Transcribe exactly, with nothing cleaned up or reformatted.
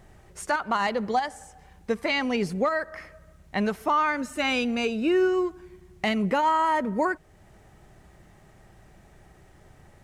stopped by to bless the family's work and the farm, saying, "May you and God work